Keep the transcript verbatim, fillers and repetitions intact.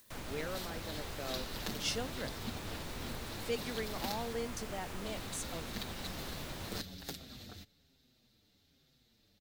Where am I going to go? Children. Figuring all into that mix of